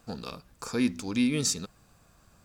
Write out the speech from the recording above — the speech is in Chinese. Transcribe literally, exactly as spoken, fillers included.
统的可以独立运行的。